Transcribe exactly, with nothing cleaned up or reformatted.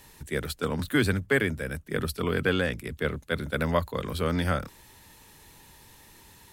tiedustelua. Mutta kyllä se nyt perinteinen tiedustelu edelleenkin, per, perinteinen vakoilu, se on ihan